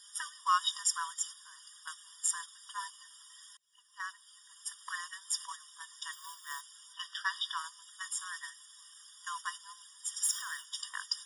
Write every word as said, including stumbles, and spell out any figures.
Soap washed as well as you could, rub the inside with dry them. Picked out a few bits of bread unspoiled by the general wrap, and trashed on with less ardor. Though by no means discouraged about it.